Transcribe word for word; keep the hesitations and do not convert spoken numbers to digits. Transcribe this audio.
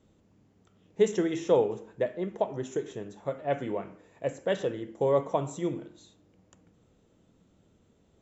history shows that import restrictions hurt everyone especially poorer consumers